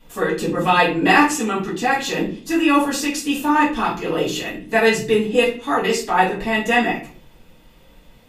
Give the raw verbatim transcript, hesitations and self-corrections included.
for it to provide maximum protection to the over sixty-five population that has been hit hardest by the pandemic.